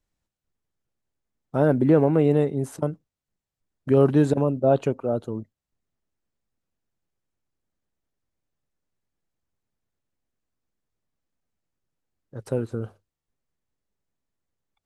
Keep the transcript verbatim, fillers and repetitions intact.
Aynen biliyorum ama yine insan gördüğü zaman daha çok rahat oluyor. Ya tabii tabii.